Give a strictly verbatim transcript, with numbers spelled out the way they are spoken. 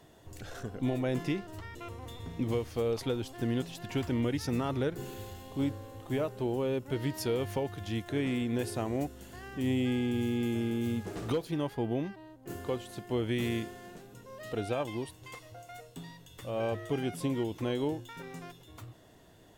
моменти. В следващите минути ще чуете Мариса Надлер, кои, която е певица, фолкаджийка и не само. И готви нов албум, който ще се появи през август. А, първият сингъл от него